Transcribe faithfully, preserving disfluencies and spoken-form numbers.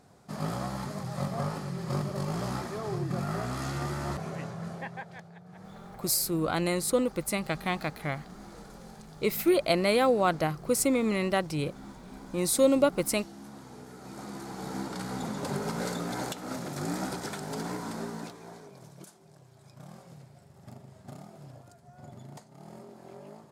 Kusu anenso no peten kakran kakra. Efiri ene ya wada kwesi memnenda de. Nso no ba peten